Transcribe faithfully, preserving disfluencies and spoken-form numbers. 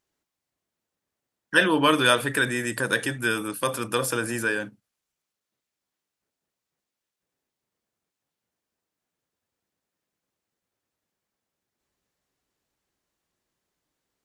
حلو برضو على فكرة، دي دي كانت اكيد فترة دراسة لذيذة يعني.